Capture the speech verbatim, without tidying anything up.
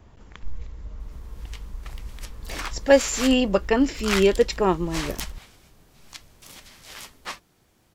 спасибо конфеточка моя.